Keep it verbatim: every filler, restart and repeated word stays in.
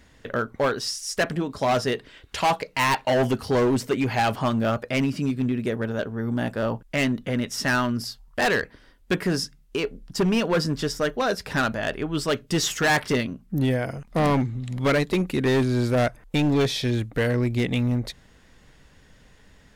or or step into a closet, talk at all the clothes that you have hung up, anything you can do to get rid of that room echo, and and it sounds better. Because it to me it wasn't just like, well, it's kind of bad. It was like distracting. Yeah. Um. What I think it is is that English is barely getting into